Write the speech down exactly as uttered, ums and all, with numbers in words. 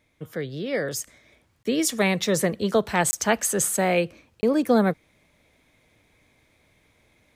For years, these ranchers in Eagle Pass, Texas say illegal immigration